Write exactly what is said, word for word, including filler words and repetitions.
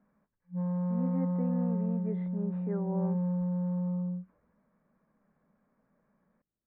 Или ты не видишь ничего?